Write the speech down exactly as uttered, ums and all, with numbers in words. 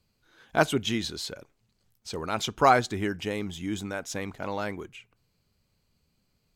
That's what Jesus said. So we're not surprised to hear James using that same kind of language.